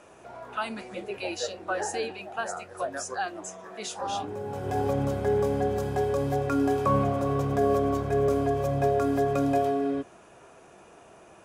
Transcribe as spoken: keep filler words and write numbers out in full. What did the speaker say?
Climate mitigation by saving plastic cups and dishwashing.